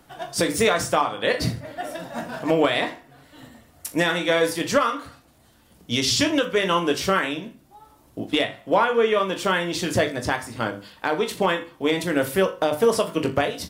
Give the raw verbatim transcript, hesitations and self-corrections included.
So you can see I started it. I'm aware. Now he goes, you're drunk. You shouldn't have been on the train. Yeah, why were you on the train? You should have taken the taxi home. At which point, we enter into a, phil a philosophical debate